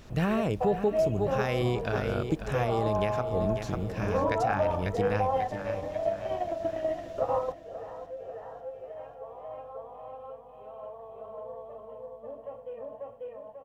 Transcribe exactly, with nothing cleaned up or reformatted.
ได้พวกพวกสมุนไพรพริกไทยอะไรเงี้ยครับผมขิงข่ากระชายอะไรเงี้ยกินได้